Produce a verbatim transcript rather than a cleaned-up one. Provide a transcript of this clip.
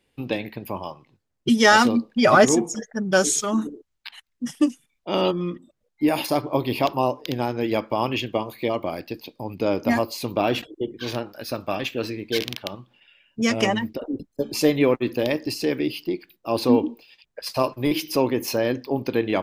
Denken vorhanden. Ja, also, wie äußert sich denn das so? ähm, ja, okay, ich habe mal in einer japanischen Bank gearbeitet und äh, da ja. hat es zum Beispiel, das ist ein, das ist ein Beispiel, das ich geben kann. Ja, gerne. Ähm, Seniorität ist sehr wichtig. Also mhm. es hat nicht so gezählt unter den